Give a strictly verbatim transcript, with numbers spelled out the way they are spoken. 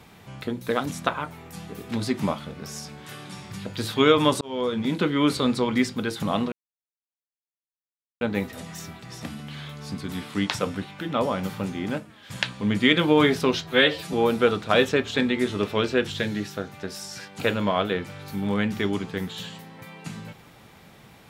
Ich könnte den ganzen Tag Musik machen. Das, ich habe das früher immer so in Interviews und so, liest man das von anderen. Dann denkt, ja, das sind, das, sind, das sind so die Freaks, aber ich bin auch einer von denen. Und mit jedem, wo ich so spreche, wo entweder teilselbstständig ist oder voll selbstständig, das kennen wir alle. Das sind Momente, wo du denkst,